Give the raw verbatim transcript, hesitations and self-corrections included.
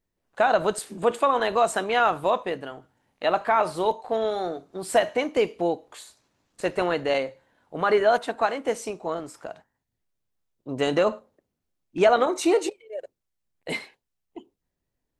Cara, vou te, vou te falar um negócio. A minha avó, Pedrão, ela casou com uns setenta e poucos, pra você ter uma ideia. O marido dela tinha quarenta e cinco anos, cara. Entendeu? E ela não tinha dinheiro.